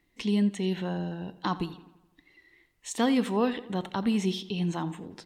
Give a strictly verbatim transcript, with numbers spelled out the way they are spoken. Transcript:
cliënt even Abby. Stel je voor dat Abby zich eenzaam voelt.